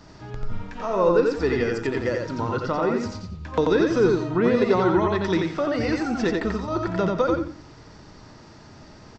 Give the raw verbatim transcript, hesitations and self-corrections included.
Oh, this video is going to get demonetized. Well, this is really ironically funny, isn't it? Because look at the boat.